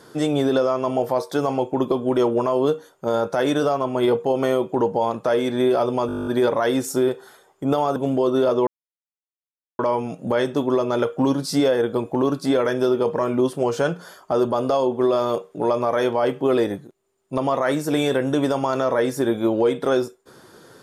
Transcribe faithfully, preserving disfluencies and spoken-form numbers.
இதில் தான் நம்ம ஃபஸ்ட்டு நம்ம கொடுக்கக்கூடிய உணவு தயிர் தான் நம்ம எப்போவுமே கொடுப்போம். தயிர் அது மாதிரி ரைஸு இந்த மாதிரி இருக்கும்போது அதோட வயிற்றுக்குள்ளே நல்ல குளிர்ச்சியாக இருக்கும். குளிர்ச்சி அடைஞ்சதுக்கப்புறம் லூஸ் மோஷன் அது பந்தாவுக்குள்ள உள்ள நிறைய வாய்ப்புகள் இருக்குது. நம்ம ரைஸ்லேயும் ரெண்டு விதமான ரைஸ் இருக்குது. White rice